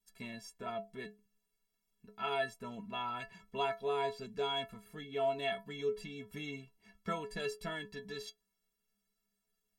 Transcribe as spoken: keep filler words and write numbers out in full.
can't stop it. The eyes don't lie. Black lives are dying for free on that real T V. Protest turned to dis